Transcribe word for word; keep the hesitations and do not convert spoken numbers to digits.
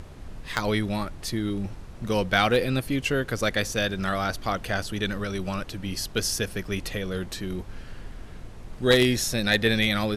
how we want to go about it in the future, because like I said in our last podcast, we didn't really want it to be specifically tailored to race and identity and all